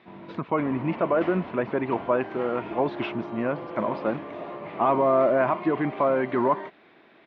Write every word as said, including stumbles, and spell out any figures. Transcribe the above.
In Folgen, wenn ich nicht dabei bin. Vielleicht werde ich auch bald äh, rausgeschmissen hier. Das kann auch sein. Aber äh, habt ihr auf jeden Fall gerockt.